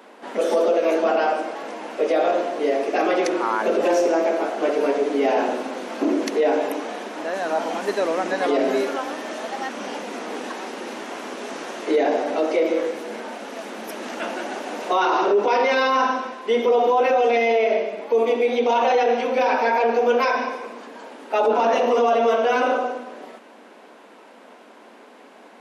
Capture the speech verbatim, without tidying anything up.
berfoto dengan para pejabat, ya kita maju. Petugas silakan Pak, maju-maju. Ya, ya. Iya, oke. Wah, rupanya dipelopori oleh pembimbing ibadah yang juga Kakan Kemenak Kabupaten Polewali Mandar,